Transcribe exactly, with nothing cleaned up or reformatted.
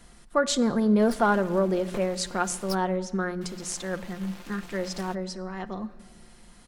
Fortunately, no thought of worldly affairs crossed the latter's mind to disturb him after his daughter's arrival.